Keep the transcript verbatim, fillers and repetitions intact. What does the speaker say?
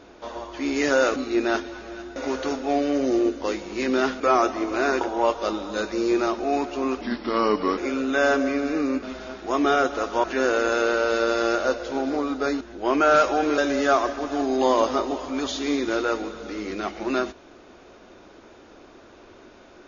فيها بينة كتب قيمة بعد ما فرق الذين أوتوا الكتاب إلا من وما جاءتهم البينة وما أمر ليعبدوا الله مخلصين له الدين حنفاء